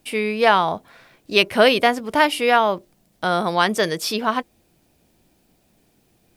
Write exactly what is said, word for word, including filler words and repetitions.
需要也可以，但是不太需要呃很完整的企划。它